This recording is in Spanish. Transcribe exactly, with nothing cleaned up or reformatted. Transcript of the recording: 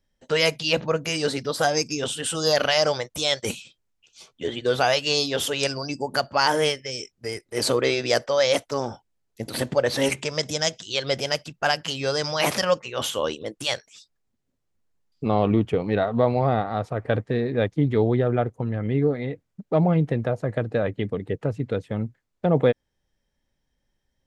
Estoy aquí es porque Diosito sabe que yo soy su guerrero, ¿me entiendes? Diosito sabe que yo soy el único capaz de, de, de, de sobrevivir a todo esto. Entonces por eso es el que me tiene aquí. Él me tiene aquí para que yo demuestre lo que yo soy, ¿me entiendes? No, Lucho, mira, vamos a, a sacarte de aquí. Yo voy a hablar con mi amigo y vamos a intentar sacarte de aquí porque esta situación ya no puede